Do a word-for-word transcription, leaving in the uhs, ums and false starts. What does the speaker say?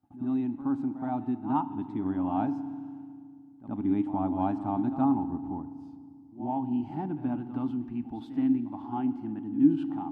million person crowd did not materialize, W H Y Y's Tom McDonald reports. While he had about a dozen people standing behind him at a news conference,